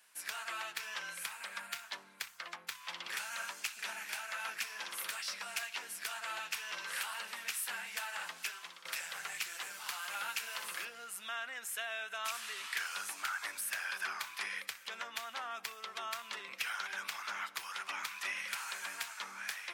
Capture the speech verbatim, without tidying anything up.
Kara kız, kara, kara, kara kız, kaşı kara göz kara kız, kalbimi sen yarattın, demene gülüm hara kız. Kız benim sevdamdı, kız benim sevdamdı, gönlüm ona kurbandı, gönlüm ona kurbandı.